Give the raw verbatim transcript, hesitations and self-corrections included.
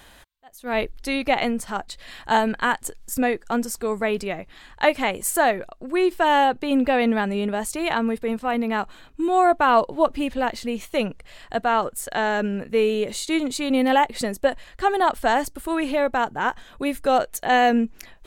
That's right. Do get in touch um, at smoke underscore radio. Okay, so we've uh, been going around the university and we've been finding out more about what people actually think about um, the Students' Union elections. But coming up first, before we hear about that, we've got um,